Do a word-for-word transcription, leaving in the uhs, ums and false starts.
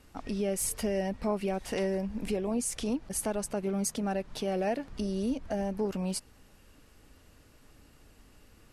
Jest powiat wieluński, starosta wieluński Marek Kieler i burmistrz